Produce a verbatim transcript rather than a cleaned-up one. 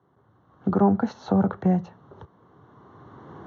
громкость сорок пять